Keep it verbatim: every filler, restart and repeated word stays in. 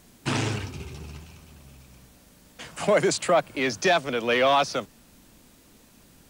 Boy, this truck is definitely awesome.